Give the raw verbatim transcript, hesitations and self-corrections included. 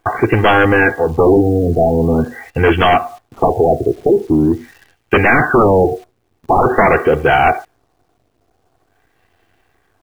toxic environment or bullying environment, and there's not psychological safety, the natural byproduct of that